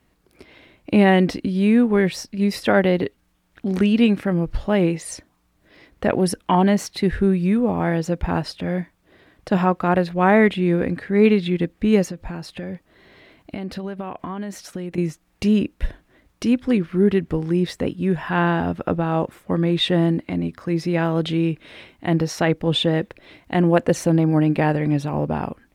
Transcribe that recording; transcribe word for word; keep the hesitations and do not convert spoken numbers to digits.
And you were you started leading from a place that was honest to who you are as a pastor, to how God has wired you and created you to be as a pastor, and to live out honestly these deep, deeply rooted beliefs that you have about formation and ecclesiology and discipleship and what the Sunday morning gathering is all about.